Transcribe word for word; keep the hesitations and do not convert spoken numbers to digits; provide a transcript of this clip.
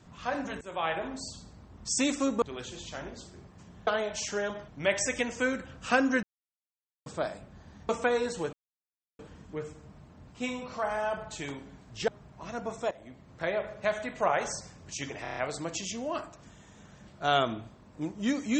hundreds of items. Seafood, but delicious Chinese food. Giant shrimp, Mexican food, hundreds of buffet. Buffets with with king crab to on a buffet. You pay a hefty price, but you can have as much as you want. Um, you, you